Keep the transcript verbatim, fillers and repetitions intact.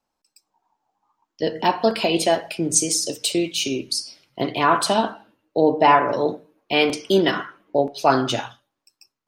The applicator consists of two tubes, an outer, or barrel, and inner, or plunger.